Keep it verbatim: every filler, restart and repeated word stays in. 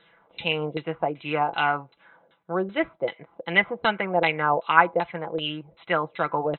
change is this idea of resistance. And this is something that I know I definitely still struggle with